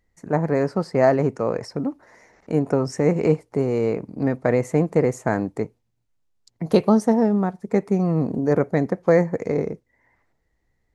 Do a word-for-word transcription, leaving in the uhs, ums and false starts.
las redes sociales y todo eso, ¿no? Entonces, este, me parece interesante. ¿Qué consejos de marketing de repente puedes, eh,